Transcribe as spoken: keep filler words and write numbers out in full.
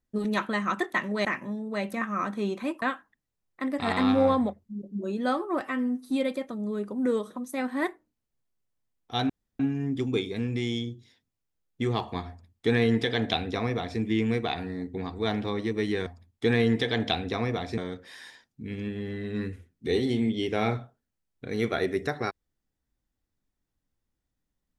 Người Nhật là họ thích tặng quà tặng quà cho họ thì thấy đó. Anh có thể anh mua À, một, một bụi lớn rồi anh chia ra cho từng người cũng được, không sao hết. anh, anh chuẩn bị anh đi du học mà, cho nên chắc anh tặng cho mấy bạn sinh viên, mấy bạn cùng học với anh thôi, chứ bây giờ cho nên chắc anh tặng cho mấy bạn sinh Ừm, để gì, gì đó. Ờ, như vậy thì chắc là